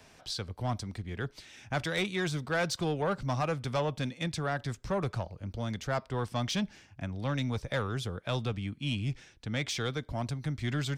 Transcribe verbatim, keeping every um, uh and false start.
of a quantum computer. After eight years of grad school work, Mahadev developed an interactive protocol employing a trapdoor function and learning with errors, or L W E, to make sure that quantum computers are